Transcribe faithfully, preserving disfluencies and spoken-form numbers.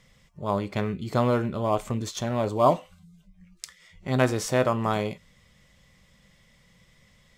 well, you can you can learn a lot from this channel as well. And as I said on my